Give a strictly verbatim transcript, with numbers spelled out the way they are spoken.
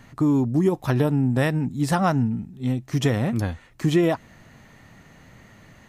그 무역 관련된 이상한 예, 규제, 네. 규제에